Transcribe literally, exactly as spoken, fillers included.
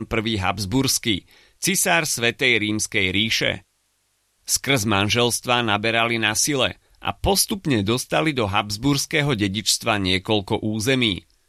prvý Habsburský, cisár Svätej rímskej ríše. Skrz manželstva naberali na sile a postupne dostali do habsburského dedičstva niekoľko území.